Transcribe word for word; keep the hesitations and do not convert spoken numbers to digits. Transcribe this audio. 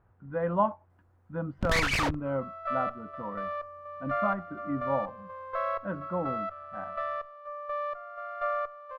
They locked themselves in their laboratory and tried to evolve, as gold has.